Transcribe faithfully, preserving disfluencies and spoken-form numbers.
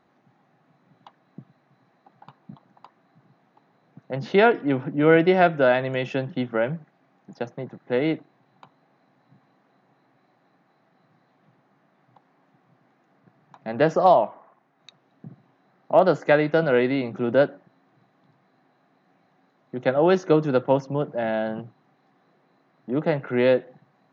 And here you, you already have the animation keyframe. You just need to play it. And that's all. All the skeleton already included. You can always go to the pose mode and you can create